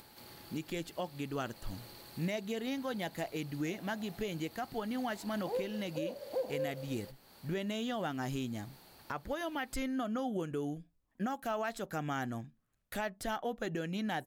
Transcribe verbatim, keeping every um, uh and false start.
nikech ok gidwar tho. Ne giringo nyaka e dwe ma gipenje kapo ni wach manokelnegi en adier. Dwe ne iye owang' ahinya. Apuoyo matin no nowuondou. Nokawacho kamano, kata obedo ni nath